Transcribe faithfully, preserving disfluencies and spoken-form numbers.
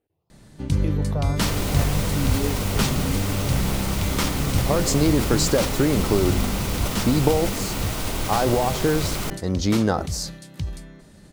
Parts needed for step three include B bolts, eye washers, and G nuts.